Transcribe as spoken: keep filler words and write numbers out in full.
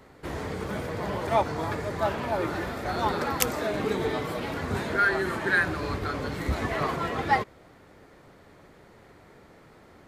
Troppo? No, pure uno. Io non prendo ottantacinque.